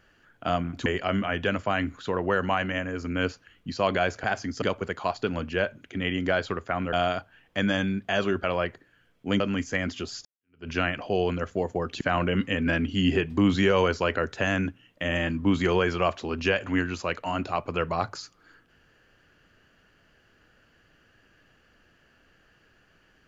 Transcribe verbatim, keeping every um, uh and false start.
Um, to a, I'm identifying sort of where my man is in this. You saw guys passing up with Acosta and Leggett. Canadian guys sort of found their, uh, and then as we were kind of like, suddenly Sands just the giant hole in their four four two found him, and then he hit Buzio as like our ten, and Buzio lays it off to Leggett, and we were just like on top of their box.